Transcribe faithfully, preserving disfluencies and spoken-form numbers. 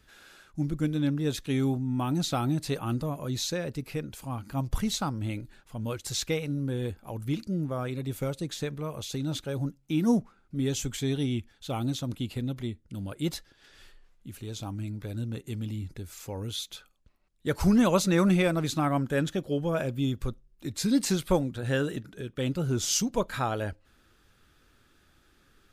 Hun begyndte nemlig at skrive mange sange til andre, og især er det kendt fra Grand Prix-sammenhæng. Fra Mols til Skagen med Aud Wilken var en af de første eksempler, og senere skrev hun endnu mere succesrige sange, som gik hen og blev nummer et i flere sammenhænge, blandt andet med Emily de Forest. Jeg kunne også nævne her, når vi snakker om danske grupper, at vi på et tidligt tidspunkt havde et, et band, der hed Super Carla.